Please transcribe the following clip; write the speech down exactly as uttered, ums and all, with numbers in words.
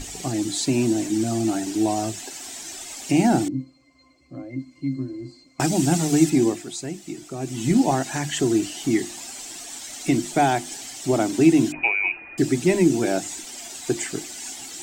I am seen, I am known, I am loved. And, right, Hebrews, I will never leave you or forsake you. God, you are actually here. In fact, what I'm leading for, you're beginning with the truth.